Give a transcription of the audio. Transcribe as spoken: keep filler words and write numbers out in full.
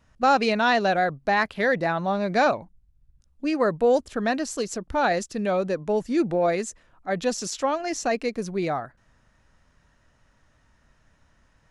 Bobby and I let our back hair down long ago. We were both tremendously surprised to know that both you boys are just as strongly psychic as we are.